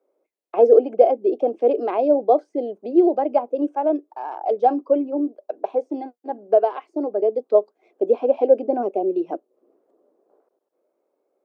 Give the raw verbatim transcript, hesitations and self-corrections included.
عايزة أقول لِك ده قد إيه كان فارق معايا وبافصل بيه وبارجع تاني فعلًا آآ الgym كل يوم باحس إن أنا بابقى أحسن وباجدد طاقة، فدي حاجة حلوة جدًا وهتعمليها.